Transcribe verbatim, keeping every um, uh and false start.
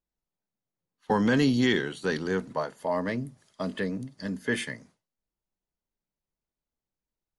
For many years they lived by farming, hunting, and fishing.